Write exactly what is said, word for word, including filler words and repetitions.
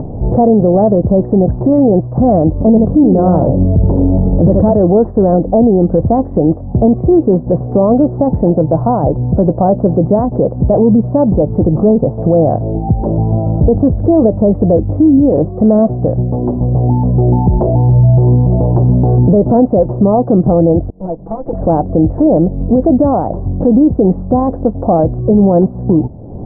Cutting the leather takes an experienced hand and a keen eye. The cutter works around any imperfections and chooses the stronger sections of the hide for the parts of the jacket that will be subject to the greatest wear. It's a skill that takes about two years to master. They punch out small components like pocket flaps and trim with a die, producing stacks of parts in one swoop.